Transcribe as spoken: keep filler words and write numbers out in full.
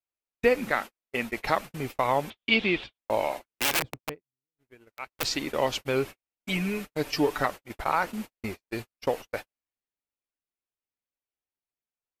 dengang endte kampen i Farum et et, og resultatet vil vel ret beset også med inden returkampen i Parken næste torsdag.